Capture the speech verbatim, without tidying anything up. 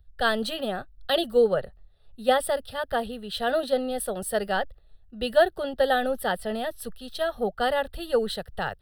कांजिण्या आणि गोवर यासारख्या काही विषाणूजन्य संसर्गात बिगरकुंतलाणू चाचण्या चुकीच्या होकारार्थी येऊ शकतात.